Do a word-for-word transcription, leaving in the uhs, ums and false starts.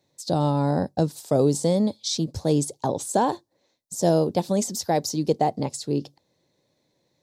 star of Frozen. She plays Elsa. So definitely subscribe so you get that next week.